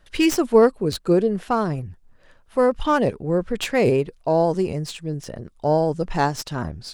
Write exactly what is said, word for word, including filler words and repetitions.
The piece of work was good and fine, for upon it were portrayed all the instruments and all the pastimes.